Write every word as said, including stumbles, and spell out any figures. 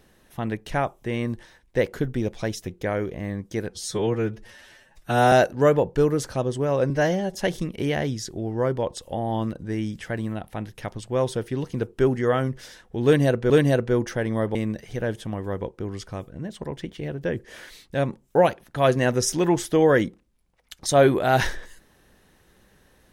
funded cup, then that could be the place to go and get it sorted. Uh, Robot Builders Club as well, and they are taking E As or robots on the Trading in Nut Funded Cup as well. So if you're looking to build your own or learn how to build, learn how to build trading robots, then head over to my Robot Builders Club, and that's what I'll teach you how to do. Um, right, guys, now this little story. So uh,